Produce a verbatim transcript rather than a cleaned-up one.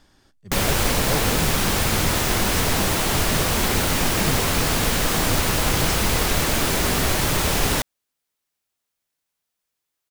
Et ben là,